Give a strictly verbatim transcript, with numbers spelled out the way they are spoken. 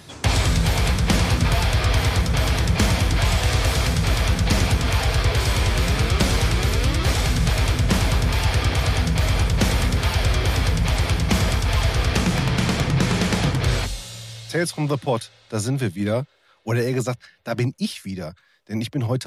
Tales from the Pod, da sind wir wieder. Oder eher gesagt, da bin ich wieder. Denn ich bin heute